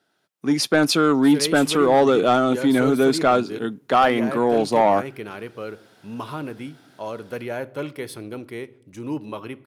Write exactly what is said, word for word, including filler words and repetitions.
Lee Spencer, Reed Spencer, all the, I don't know if you know who those guys or guy and girls are.